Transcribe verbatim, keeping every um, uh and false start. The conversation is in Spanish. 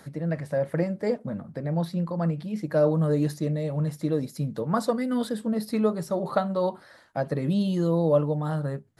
vitrina que está al frente. Bueno, tenemos cinco maniquís y cada uno de ellos tiene un estilo distinto. Más o menos es un estilo que está buscando atrevido o algo más de